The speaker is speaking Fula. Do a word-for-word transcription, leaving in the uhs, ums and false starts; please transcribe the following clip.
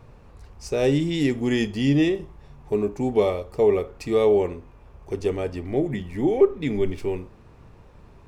sa yi e gure diine hono Touba, Kaolack, Tivaouane ko jamaji mawɗi joɗɗi goni toon